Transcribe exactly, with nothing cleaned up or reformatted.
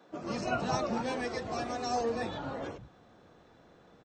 Please, make it time and holding.